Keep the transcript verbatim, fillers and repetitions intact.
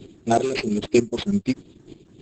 en los tiempos antiguos.